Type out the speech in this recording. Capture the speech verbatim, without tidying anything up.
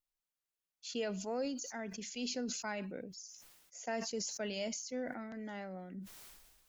She avoids artificial fibers, such as polyester or nylon.